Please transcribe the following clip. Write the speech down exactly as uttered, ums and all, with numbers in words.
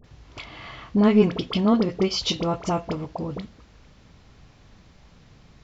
Новинки кино две тысячи двадцатого года.